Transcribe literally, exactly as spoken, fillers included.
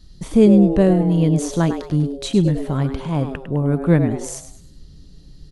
thin, bony and slightly tumefied head wore a grimace.